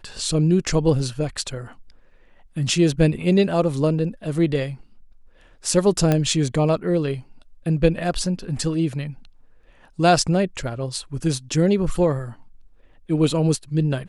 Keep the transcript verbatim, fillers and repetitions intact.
some new trouble has vexed her, and she has been in and out of London every day. Several times she has gone out early, and been absent until evening. Last night, Traddles, with this journey before her, it was almost midnight